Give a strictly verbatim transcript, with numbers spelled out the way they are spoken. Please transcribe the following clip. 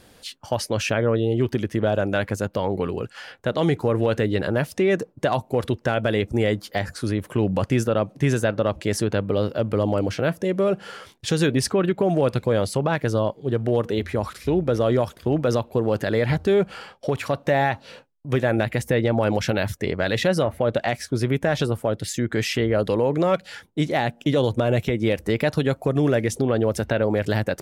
hasznosságra, hogy egy utility-vel rendelkezett angolul. Tehát amikor volt egy ilyen en ef té-d, te akkor tudtál belépni egy exkluzív klubba. tízezer darab készült ebből a, ebből a majmos en ef té-ből, és az ő Discordjukon voltak olyan szobák, ez a ugye Bored Ape Yacht Club, ez a Yacht Club, ez akkor volt elérhető, hogyha te vagy rendelkeztél egy ilyen majmos en ef té-vel. És ez a fajta exkluzivitás, ez a fajta szűkössége a dolognak, így, el, így adott már neki egy értéket, hogy akkor nulla egész nulla nyolc Ethereumért lehetett